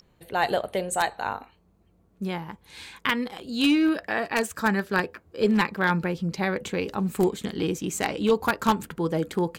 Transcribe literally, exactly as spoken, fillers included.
like little things like that. Yeah. And you, uh, as kind of like in that groundbreaking territory, unfortunately, as you say, you're quite comfortable though talking